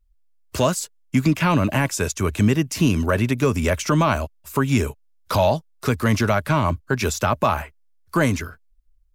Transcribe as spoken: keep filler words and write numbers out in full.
Plus, you can count on access to a committed team ready to go the extra mile for you. Call, click Grainger dot com, or just stop by. Grainger,